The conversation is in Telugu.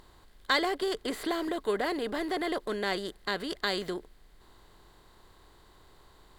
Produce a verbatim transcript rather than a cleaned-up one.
అలాగే ఇస్లాంలో కూడా నిబంధనలు ఉన్నాయి అవి ఐదు.